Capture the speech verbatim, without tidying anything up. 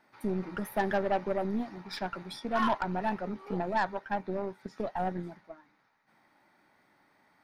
ugasanga biragoranye mu gushaka gushyiramo amarangamutima yabo kandi wowe ufite ay'Abanyarwanda